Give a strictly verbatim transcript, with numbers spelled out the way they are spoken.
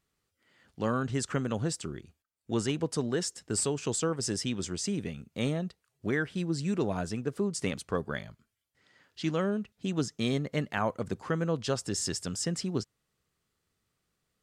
learned his criminal history, was able to list the social services he was receiving and where he was utilizing the food stamps program. She learned he was in and out of the criminal justice system since he was